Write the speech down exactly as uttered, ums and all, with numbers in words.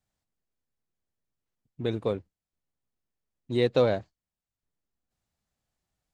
बिल्कुल। ये तो है।